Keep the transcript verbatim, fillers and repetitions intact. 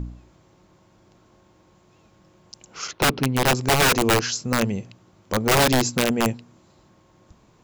что ты не разговариваешь с нами поговори с нами